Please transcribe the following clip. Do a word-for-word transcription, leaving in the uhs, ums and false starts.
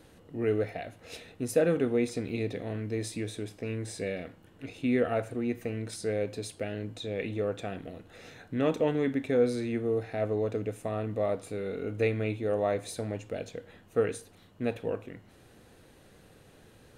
really have. Instead of wasting it on these useless things, uh, here are three things uh, to spend uh, your time on. Not only because you will have a lot of the fun, but uh, they make your life so much better. First, networking.